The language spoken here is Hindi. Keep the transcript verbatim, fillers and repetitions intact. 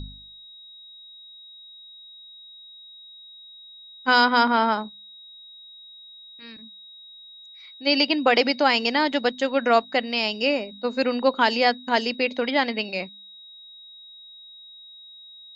हाँ हाँ हाँ हाँ। हम्म। नहीं लेकिन बड़े भी तो आएंगे ना, जो बच्चों को ड्रॉप करने आएंगे, तो फिर उनको खाली हाथ खाली पेट थोड़ी जाने देंगे।